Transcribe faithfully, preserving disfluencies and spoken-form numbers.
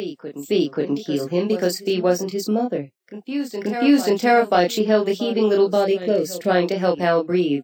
Fee couldn't, Fee couldn't heal him because Fee wasn't his mother. Confused and, Confused and terrified, she held the heaving little body close, trying to help Hal breathe.